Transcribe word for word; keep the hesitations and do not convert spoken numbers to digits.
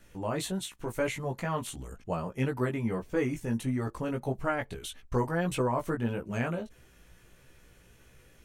licensed professional counselor while integrating your faith into your clinical practice. Programs are offered in Atlanta,